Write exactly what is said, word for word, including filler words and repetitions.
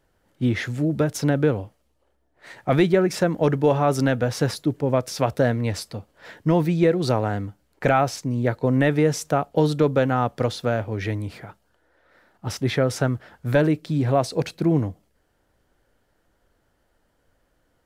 již vůbec nebylo. A viděl jsem od Boha z nebe sestupovat svaté město, nový Jeruzalém, krásný jako nevěsta ozdobená pro svého ženicha. A slyšel jsem veliký hlas od trůnu.